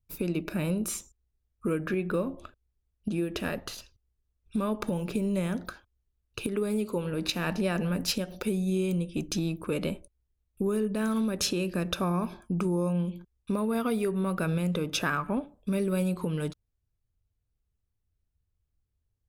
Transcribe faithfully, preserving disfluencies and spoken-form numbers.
Philippines, Rodrigo Duterte ma opong ki nek ki lweny i kom lucat yat ma cik pe yeni ki ti kwede. Wel dano ma tye ka to dwong ma weko yub ma gamente ocako me lweny i kom lucat